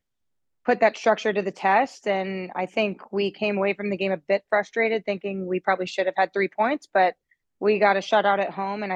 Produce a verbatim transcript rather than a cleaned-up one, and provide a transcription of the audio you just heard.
put that structure to the test. And I think we came away from the game a bit frustrated, thinking we probably should have had three points, but we got a shutout at home. And